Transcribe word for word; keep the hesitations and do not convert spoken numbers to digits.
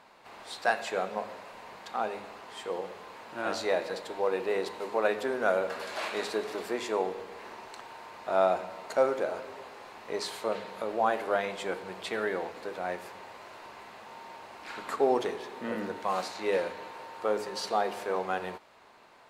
statue. I'm not entirely sure no. as yet as to what it is, but what I do know is that the visual uh, coda is from a wide range of material that I've recorded mm. over the past year, both in slide film and in